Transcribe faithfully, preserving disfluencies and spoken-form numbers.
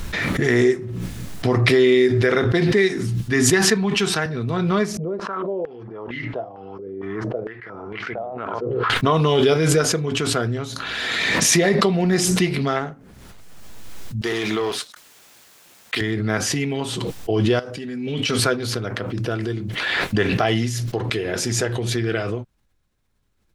Eh, porque de repente, desde hace muchos años, no, no, es, no es algo de ahorita o de esta década. De este no, no, ya desde hace muchos años, sí hay como un estigma de los que nacimos o ya tienen muchos años en la capital del, del país, porque así se ha considerado,